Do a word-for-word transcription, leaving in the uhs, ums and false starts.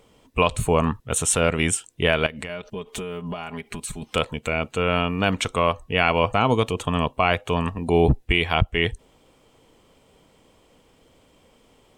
platform, ez a service jelleggel, ott bármit tudsz futtatni, tehát nem csak a Java támogatott, hanem a Python, Go, pé há pé.